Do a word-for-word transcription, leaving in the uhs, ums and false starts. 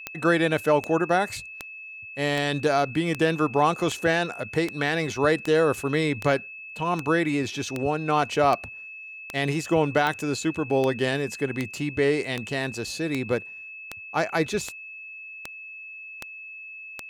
great N F L quarterbacks. And uh, being a Denver Broncos fan, uh, Peyton Manning's right there for me. But Tom Brady is just one notch up. And he's going back to the Super Bowl again. It's going to be T-Bay and Kansas City. But I, I just...